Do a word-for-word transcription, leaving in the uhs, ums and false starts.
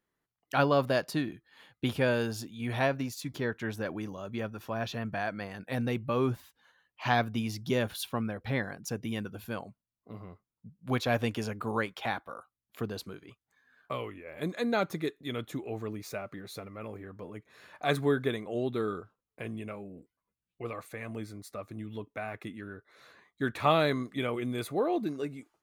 I love that too, because you have these two characters that we love. You have the Flash and Batman, and they both have these gifts from their parents at the end of the film, mm-hmm. which I think is a great capper for this movie. Oh yeah. And and not to get, you know, too overly sappy or sentimental here, but like as we're getting older and, you know, with our families and stuff, and you look back at your your time, you know, in this world, and like you